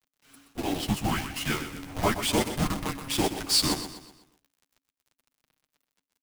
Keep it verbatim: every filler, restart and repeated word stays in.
What else was range? Yeah, Microsoft Word and Microsoft Excel.